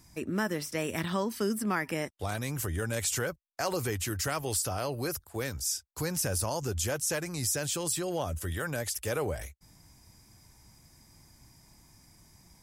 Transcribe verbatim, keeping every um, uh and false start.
Mother's Day at Whole Foods Market. Planning for your next trip? Elevate your travel style with Quince. Quince has all the jet-setting essentials you'll want for your next getaway.